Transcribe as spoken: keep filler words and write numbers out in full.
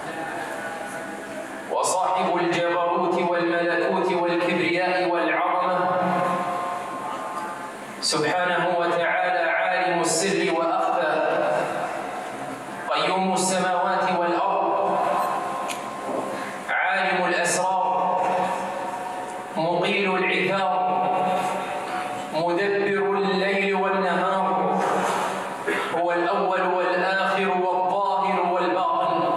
وصاحب الجبروت والملكوت والكبرياء والعظمة سبحانه وتعالى عالم السر وأخفى، قيوم السماوات والأرض، عالم الأسرار، مقيل العثار، مدبر الليل والنهار، هو الأول والآخر والظاهر والباطن،